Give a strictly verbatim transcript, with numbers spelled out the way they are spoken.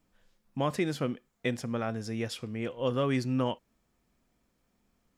Martinez from Inter Milan is a yes for me, although he's not